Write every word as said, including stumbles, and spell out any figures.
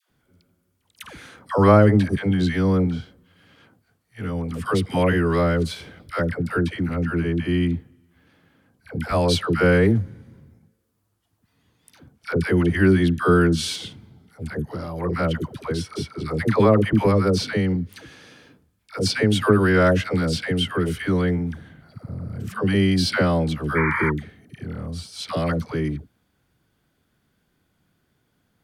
Arriving to, in New Zealand, you know, when the first Maori arrived back in thirteen hundred A D in Palliser Bay, that they would hear these birds and think, wow, what a magical place this is. I think a lot of people have that same, that same sort of reaction, that same sort of feeling. Uh, for me, sounds are very big, you know, sonically.